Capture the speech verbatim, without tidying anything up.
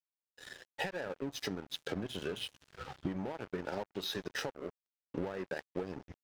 Had our instruments permitted it, we might have been able to see the trouble way back when.